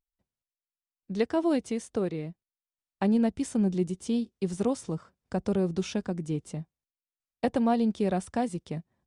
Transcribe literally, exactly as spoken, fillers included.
Для кого эти истории? Они написаны для детей и взрослых, которые в душе как дети. Это маленькие рассказики,